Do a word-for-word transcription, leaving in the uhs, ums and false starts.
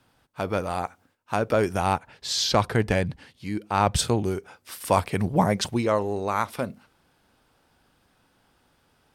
How about that? How about that? Suckered in, you absolute fucking wanks. We are laughing.